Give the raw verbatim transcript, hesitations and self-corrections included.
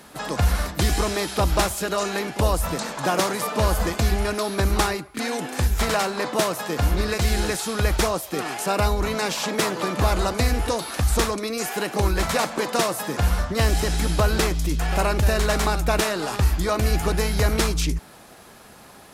Vi prometto abbasserò le imposte, darò risposte, il mio nome mai più fila alle poste, mille ville sulle coste, sarà un rinascimento in Parlamento, solo ministre con le chiappe toste, niente più balletti, tarantella e Mattarella, io amico degli amici.